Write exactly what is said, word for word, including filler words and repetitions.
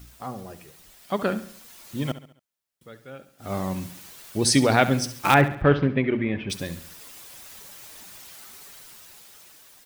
I don't like it. Okay. You know, respect that. Um, we'll see what happens. I personally think it'll be interesting.